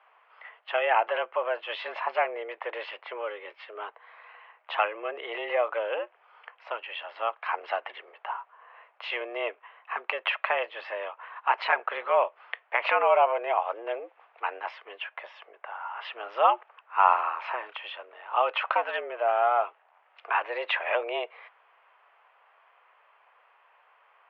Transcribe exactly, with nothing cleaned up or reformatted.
저희 아들을 뽑아주신 사장님이 들으실지 모르겠지만 젊은 인력을 써주셔서 감사드립니다. 지훈님 함께 축하해 주세요. 아 참 그리고 백션 오라버니 얼른 만났으면 좋겠습니다 하시면서 아 사연 주셨네요. 아우 축하드립니다. 아들이 조용히